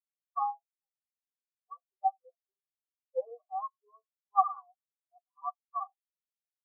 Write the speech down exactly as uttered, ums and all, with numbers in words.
Once you got this, go out your time and have fun.